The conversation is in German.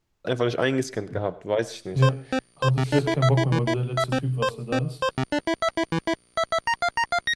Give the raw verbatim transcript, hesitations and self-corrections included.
Einfach nicht eingescannt gehabt, weiß ich nicht. Ja, hatte ich jetzt keinen Bock mehr, weil der letzte Typ, was da ist.